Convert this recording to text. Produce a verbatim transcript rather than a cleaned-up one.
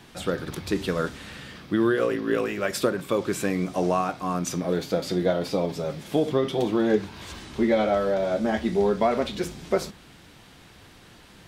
This record in particular, we really, really like started focusing a lot on some other stuff. So we got ourselves a full Pro Tools rig. We got our uh, Mackie board. Bought a bunch of just